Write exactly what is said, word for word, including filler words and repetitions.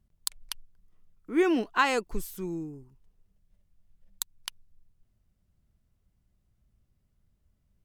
Wim ayɛ kusuu.